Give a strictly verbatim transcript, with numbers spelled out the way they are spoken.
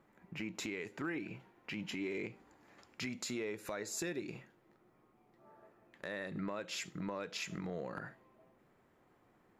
G T A three, G T A, G T A Vice City, and much, much more.